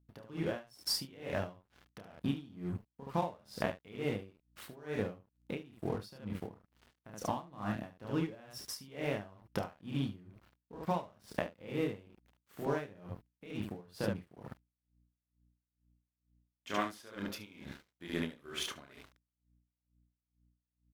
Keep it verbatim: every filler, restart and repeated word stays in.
w s c a l dot e d u or call us at eight eight eight, four eight zero, eight four seven four. That's online at w s c a l dot e d u or call us at eight eight eight, four eight zero, eight four seven four. John seventeen, beginning at verse twenty.